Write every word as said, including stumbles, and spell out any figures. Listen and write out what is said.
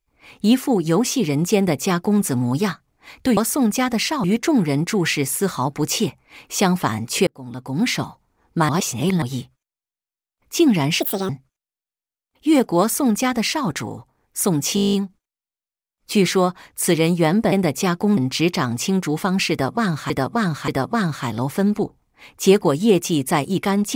一副游戏人间的家公子模样，对宋家的少于众人注视丝毫不怯，相反却拱了拱手，满怀喜乐意。竟然是此人，越国宋家的少主宋清。据说此人原本的家公执掌青竹方氏的万海的万海的万海楼分部，结果业绩在一干